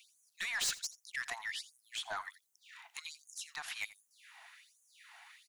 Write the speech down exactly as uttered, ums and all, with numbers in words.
You're smarter than your, your smell. And you defeat